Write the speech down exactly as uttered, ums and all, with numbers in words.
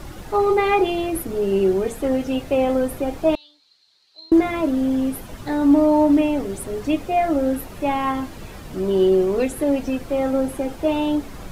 Um nariz meu urso de pelúcia tem. Um nariz, amo meu urso de pelúcia. Meu urso de pelúcia tem